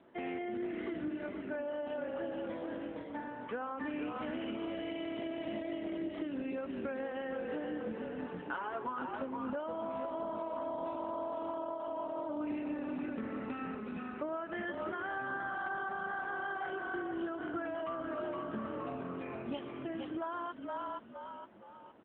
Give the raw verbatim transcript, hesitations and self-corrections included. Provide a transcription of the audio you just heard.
Draw me into your presence. I want to know you. For this life in your presence. Yes, there's love, love, love.